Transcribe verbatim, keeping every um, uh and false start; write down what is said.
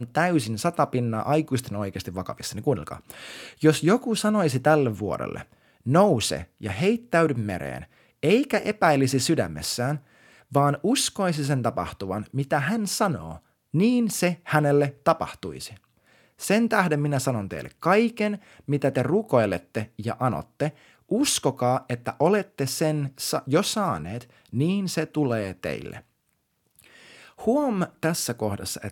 täysin satapinnaa aikuisten oikeasti vakavissa, niin kuunnelkaa. Jos joku sanoisi tälle vuorelle, nouse ja heittäydy mereen, eikä epäilisi sydämessään, vaan uskoisi sen tapahtuvan, mitä hän sanoo, niin se hänelle tapahtuisi. Sen tähden minä sanon teille, kaiken, mitä te rukoilette ja anotte, uskokaa, että olette sen jo saaneet, niin se tulee teille. Huom tässä kohdassa, että